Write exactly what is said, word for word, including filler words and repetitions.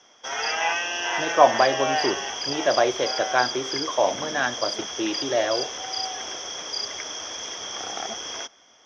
ในกล่องใบบนสุดมีแต่ใบเสร็จจากการไปซื้อของเมื่อนานกว่าสิบปีที่แล้ว